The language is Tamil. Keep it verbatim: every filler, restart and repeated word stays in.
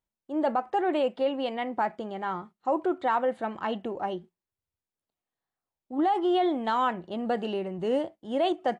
இந்த பக்தருடைய கேள்வி என்னன்னு பார்த்தீங்கன்னா, how to travel from I to ஐ. உலகியல் நான் என்பதிலிருந்து இறை தத்துவ